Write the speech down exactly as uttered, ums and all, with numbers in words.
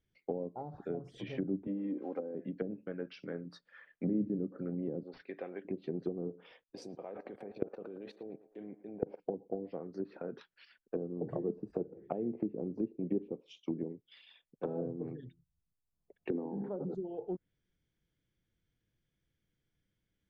Sport, Ach äh, was, okay. Psychologie oder Eventmanagement, Medienökonomie. Also es geht dann wirklich in so eine bisschen breit gefächertere Richtung in, in der Sportbranche an sich halt. Ähm, aber Okay. es ist halt eigentlich an sich ein Wirtschaftsstudium. Ah, Ähm, okay. Das sind genau. quasi Also so